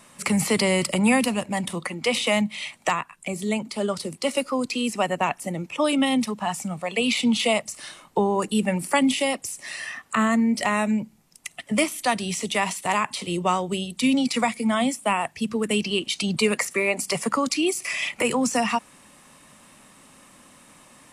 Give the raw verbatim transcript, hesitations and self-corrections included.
It's considered a neurodevelopmental condition that is linked to a lot of difficulties, whether that's in employment or personal relationships or even friendships. And um, this study suggests that actually, while we do need to recognise that people with A D H D do experience difficulties, they also have